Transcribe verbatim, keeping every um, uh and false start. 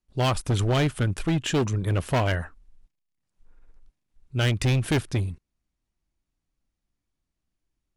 Lost his wife and three children in a fire. nineteen fifteen.